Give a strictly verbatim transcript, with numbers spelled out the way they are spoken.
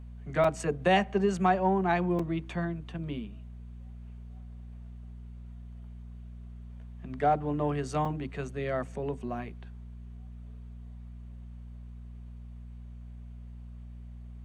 And God said, that that is my own I will return to me. And God will know his own because they are full of light.